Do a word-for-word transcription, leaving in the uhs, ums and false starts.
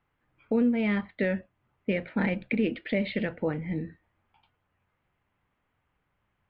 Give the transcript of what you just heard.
only after they applied great pressure upon him.